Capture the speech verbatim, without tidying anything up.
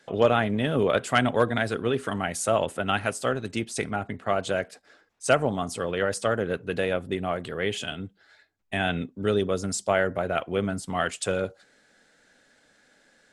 what I knew, uh, trying to organize it really for myself. And I had started the Deep State Mapping Project several months earlier. I started it the day of the inauguration and really was inspired by that Women's March to